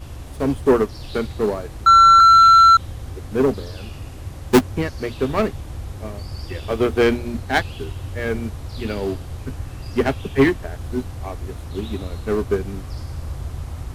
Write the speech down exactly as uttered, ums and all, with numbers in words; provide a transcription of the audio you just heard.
some sort of centralized middleman, they can't make their money uh, yeah. other than taxes. And, you know, you have to pay your taxes, obviously. You know, I've never been